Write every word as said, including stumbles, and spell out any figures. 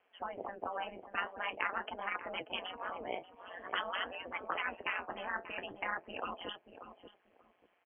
choices, the ladies and best night ever can happen at any moment. I love using Fast App and Hair Beauty Therapy.